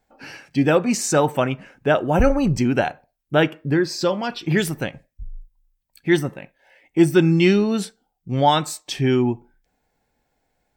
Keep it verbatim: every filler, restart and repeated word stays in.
Dude, that would be so funny. That why don't we do that? Like, there's so much. Here's the thing. Here's the thing. Is the news wants to